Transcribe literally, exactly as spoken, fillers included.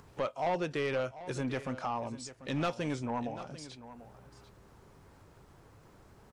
but all the data is in different columns, and nothing is normalized.